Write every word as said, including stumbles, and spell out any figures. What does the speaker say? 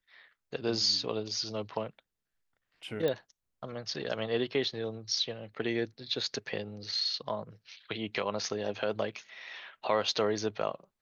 There's mm. well, there's, there's no point. True. Yeah, I mean, so yeah, I mean, Education New Zealand's you know pretty good. It just depends on where you go. Honestly, I've heard like horror stories about